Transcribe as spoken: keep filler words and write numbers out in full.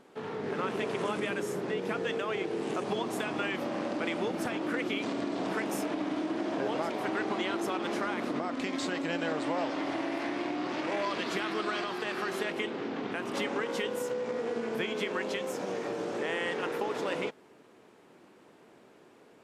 And I think he might be able to sneak up there. No, he aborts that move, but he will take Cricky. Crick's wanting for grip on the outside of the track. Mark King sneaking in there as well. Oh, the javelin ran off there for a second. That's Jim Richards, the Jim Richards. And unfortunately, he